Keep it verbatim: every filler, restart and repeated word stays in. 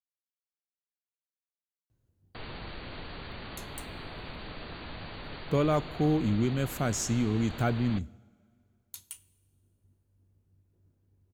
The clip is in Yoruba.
Tọ́lá kó ìwé mẹ́fà sí orí tábìlì.